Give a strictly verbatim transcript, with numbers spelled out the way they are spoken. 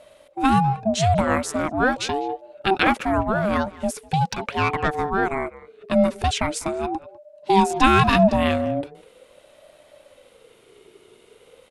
Then Judar sat watching, and after a while his feet appeared above the water, and the fisher said, "He is dead and drowned."